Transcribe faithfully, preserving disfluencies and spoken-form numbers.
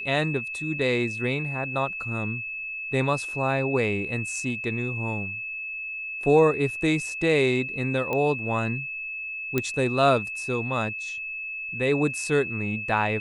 end of two days rain had not come, they must fly away and seek a new home. For if they stayed in their old one, which they loved so much, they would certainly die of